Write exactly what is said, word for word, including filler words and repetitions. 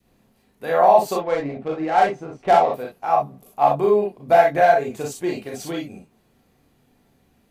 They are also waiting for the ISIS Caliphate Abu Baghdadi to speak in Sweden.